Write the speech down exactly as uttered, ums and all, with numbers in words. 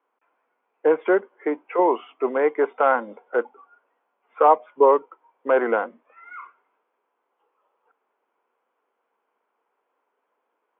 Instead, he chose to make a stand at Sharpsburg, Maryland.